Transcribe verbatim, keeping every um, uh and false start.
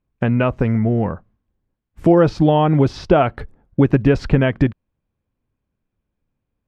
and nothing more. Forest Lawn was stuck with a disconnected